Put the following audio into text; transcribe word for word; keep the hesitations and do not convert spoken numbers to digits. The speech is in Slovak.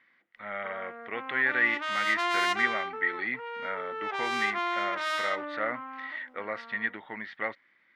Protojerej magister Milan Bili, duchovný správca, vlastne neduchovný správca,